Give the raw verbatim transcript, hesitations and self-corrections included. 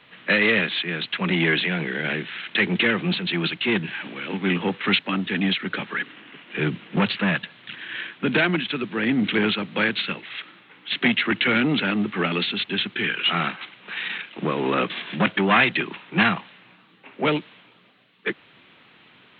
Uh, yes, yes, twenty years younger. I've taken care of him since he was a kid. Well, we'll hope for spontaneous recovery. Uh, what's that? The damage to the brain clears up by itself. Speech returns and the paralysis disappears. Ah. Well, uh, what do I do now? Well,